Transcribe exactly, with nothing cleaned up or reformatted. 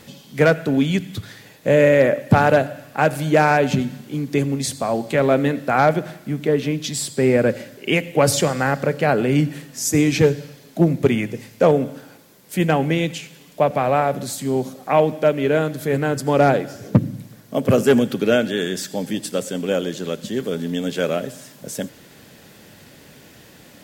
gratuito é, para a viagem intermunicipal, o que é lamentável e o que a gente espera equacionar para que a lei seja cumprida. Então, finalmente, com a palavra do senhor Altamirano Fernandes Moraes. É um prazer muito grande esse convite da Assembleia Legislativa de Minas Gerais. É sempre